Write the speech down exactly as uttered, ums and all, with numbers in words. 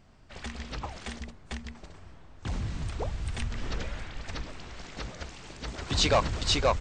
위치각 위치각